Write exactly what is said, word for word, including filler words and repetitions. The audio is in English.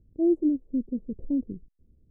There is enough sugar for twenty.